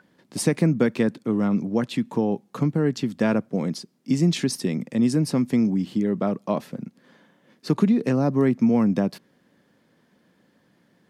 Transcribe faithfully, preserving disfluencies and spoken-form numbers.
The second bucket around what you call comparative data points is interesting and isn't something we hear about often. So could you elaborate more on that?